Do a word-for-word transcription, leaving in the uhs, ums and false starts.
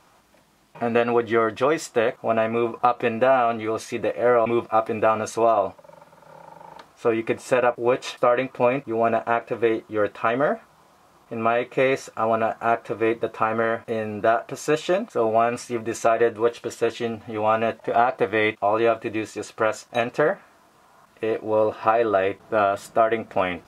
And then with your joystick, when I move up and down, you'll see the arrow move up and down as well. So you could set up which starting point you want to activate your timer. In my case, I want to activate the timer in that position. So once you've decided which position you want it to activate, all you have to do is just press enter. It will highlight the starting point.